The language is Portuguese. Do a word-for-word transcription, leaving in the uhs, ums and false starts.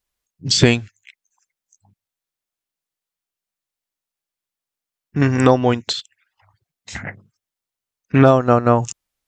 Sim. Hum, Não muito. Não, não, não.